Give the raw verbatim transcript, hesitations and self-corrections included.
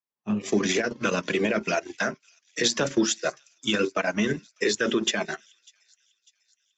El forjat de la primera planta és de fusta i el parament és de totxana.